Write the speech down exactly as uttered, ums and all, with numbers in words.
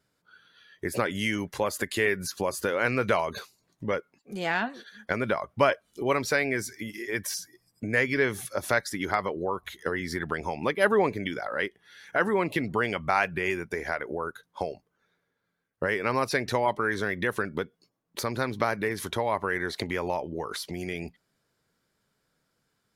It's not you plus the kids plus the and the dog, but yeah, and the dog. But what I'm saying is, it's negative effects that you have at work are easy to bring home. Like everyone can do that, right? Everyone can bring a bad day that they had at work home, right? And I'm not saying tow operators are any different, but sometimes bad days for tow operators can be a lot worse, meaning